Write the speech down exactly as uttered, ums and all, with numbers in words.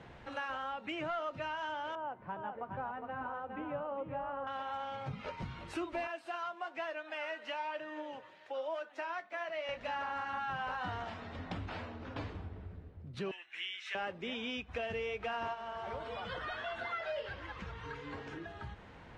खाना भी होगा, खाना पकाना भी होगा, सुबह शाम घर में झाड़ू पोछा करेगा। जो भी शादी करेगा